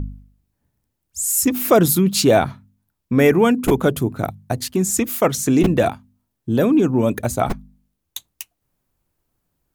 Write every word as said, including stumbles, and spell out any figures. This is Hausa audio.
Siffar zuciya mai ruwan toka-toka a cikin siffar silinda launin ruwan ƙasa.